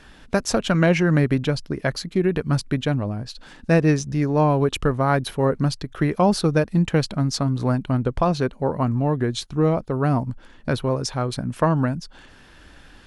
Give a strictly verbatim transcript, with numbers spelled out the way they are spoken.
That such a measure may be justly executed, it must be generalized. That is, the law which provides for it must decree also that interest on sums lent on deposit or on mortgage throughout the realm, as well as house and farm rents,